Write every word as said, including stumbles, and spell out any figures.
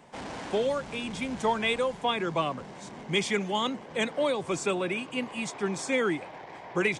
Four aging Tornado fighter bombers. Mission one, an oil facility in eastern Syria. British